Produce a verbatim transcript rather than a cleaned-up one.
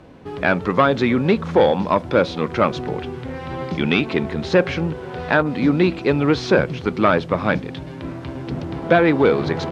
and provides a unique form of personal transport, unique in conception and unique in the research that lies behind it. Barry Wills explains